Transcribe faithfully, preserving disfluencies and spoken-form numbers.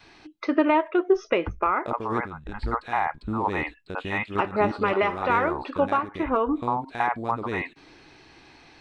To the left of the spacebar. Upper ribbon, insert tab, two of eight. I press my left arrow to go back to home. Home, tab one of eight.